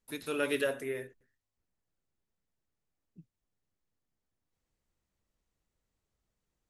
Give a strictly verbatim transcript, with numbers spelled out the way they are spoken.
भी तो लगी जाती है।